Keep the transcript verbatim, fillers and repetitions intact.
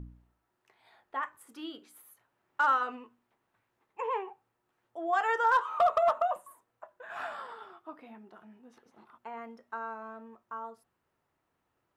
That's dies. Um, what are those? Okay, I'm done. This is enough. And, um, I'll...